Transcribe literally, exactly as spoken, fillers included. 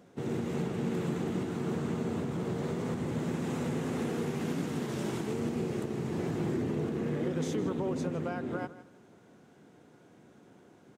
Here are the super boats in the background.